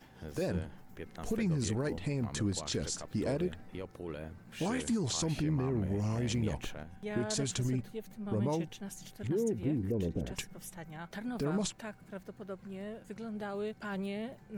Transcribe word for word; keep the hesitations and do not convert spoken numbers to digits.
Then, putting his right hand to his chest, he added, I feel something there rising up. It says to me, Ramon, you'll be none of that. There must...